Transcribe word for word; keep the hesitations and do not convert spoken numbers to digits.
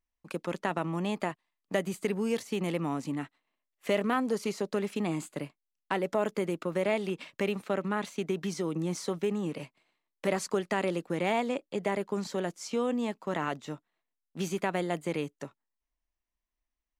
che portava moneta da distribuirsi in elemosina, fermandosi sotto le finestre, alle porte dei poverelli per informarsi dei bisogni e sovvenire, per ascoltare le querele e dare consolazioni e coraggio. Visitava il lazzeretto.